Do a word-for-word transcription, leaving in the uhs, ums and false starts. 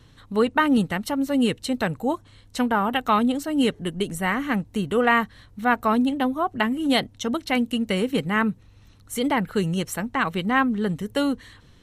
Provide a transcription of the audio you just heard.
với ba nghìn tám trăm doanh nghiệp trên toàn quốc, trong đó đã có những doanh nghiệp được định giá hàng tỷ đô la và có những đóng góp đáng ghi nhận cho bức tranh kinh tế Việt Nam. Diễn đàn Khởi nghiệp sáng tạo Việt Nam lần thứ tư